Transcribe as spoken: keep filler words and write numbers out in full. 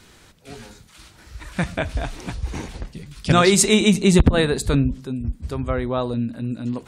Almost. No, he's, he's he's a player that's done done done very well and and, and look